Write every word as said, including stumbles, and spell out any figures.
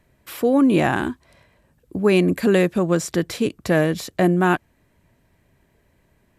California, when Calliope was detected in March